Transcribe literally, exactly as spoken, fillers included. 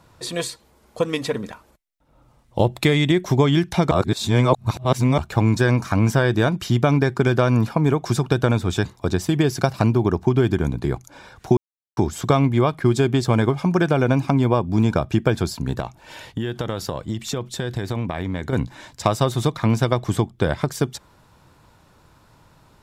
에스뉴스 권민철입니다. 업계 일 위 국어 일타가 시행학과 경쟁 강사에 대한 비방 댓글을 단 혐의로 구속됐다는 소식 어제 씨비에스가 단독으로 보도해드렸는데요. 후 수강비와 교재비 전액을 환불해달라는 항의와 문의가 빗발쳤습니다. 이에 따라서 입시업체 대성 마이맥은 자사소속 강사가 구속돼 학습